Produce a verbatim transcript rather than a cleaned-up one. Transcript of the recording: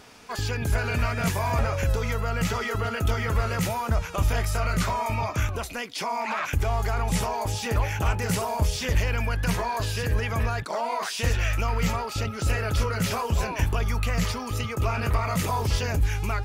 Feeling on Nirvana. Do you really, do you really, do you really wanna? Effects of the karma, the snake charmer. Dog, I don't solve shit, I dissolve shit. Hit him with the raw shit, leave him like all shit. No emotion, you say that you're the chosen, but you can't choose, see you blinded by the potion. My